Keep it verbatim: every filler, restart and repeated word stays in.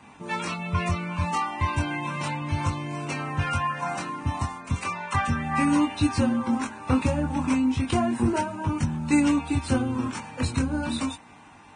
T'es où, petite sœur? Dans quelle brooklyn, chez quelle fumeur? T'es où, petite sœur? Est-ce que son